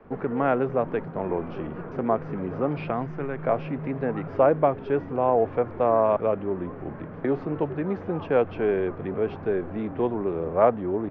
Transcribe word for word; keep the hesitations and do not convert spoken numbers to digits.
mai ales la tehnologii. Să maximizăm șansele ca și tinerii să aibă acces la oferta radioului public. Eu sunt optimist în ceea ce privește viitorul radioului.